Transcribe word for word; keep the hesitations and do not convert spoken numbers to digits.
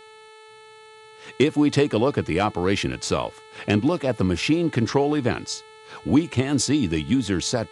If we take a look at the operation itself and look at the machine control events, we can see the user set